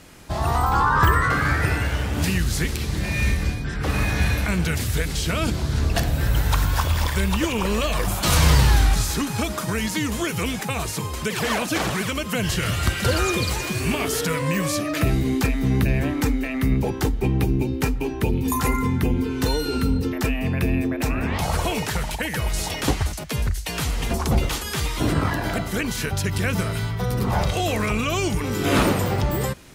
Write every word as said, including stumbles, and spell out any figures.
Music and adventure? Then you'll love Super Crazy Rhythm Castle, the chaotic rhythm adventure. Master music. Conquer chaos. Adventure together or alone.